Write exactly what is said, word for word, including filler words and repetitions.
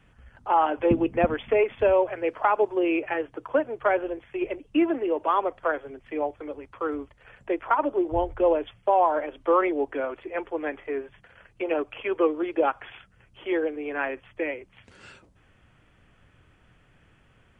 Uh, they would never say so, and they probably, as the Clinton presidency and even the Obama presidency ultimately proved, they probably won't go as far as Bernie will go to implement his, you know, Cuba redux here in the United States.